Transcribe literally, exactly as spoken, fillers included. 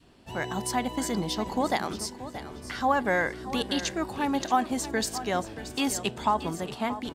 We're outside of his initial cooldowns. However, the H P requirement on his first skill is a problem that can't be